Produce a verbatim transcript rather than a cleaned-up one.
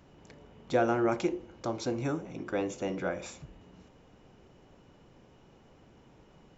Jalan Rakit Thomson Hill and Grandstand Drive